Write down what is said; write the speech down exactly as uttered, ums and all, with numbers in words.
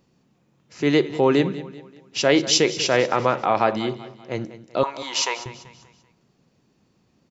Philip Hoalim, Syed Sheikh Syed Ahmad Al Hadi, and Ng Yi Sheng.